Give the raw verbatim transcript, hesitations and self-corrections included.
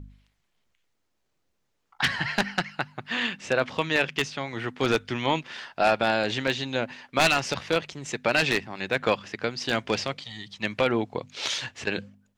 C'est la première question que je pose à tout le monde. Euh, ben, j'imagine mal un surfeur qui ne sait pas nager. On est d'accord. C'est comme si un poisson qui, qui n'aime pas l'eau, quoi. C'est le-